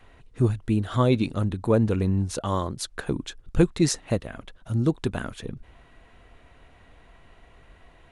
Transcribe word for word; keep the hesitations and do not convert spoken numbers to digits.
who had been hiding under Gwendolyn's aunt's coat, poked his head out and looked about him.